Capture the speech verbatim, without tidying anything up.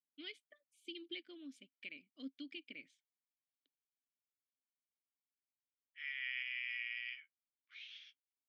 No es tan simple como se cree. ¿O tú qué crees? Eh,